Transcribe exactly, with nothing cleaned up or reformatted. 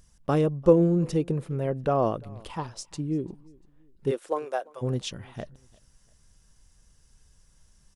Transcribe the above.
by a bone taken from their dog and cast to you. They have flung that bone at your head.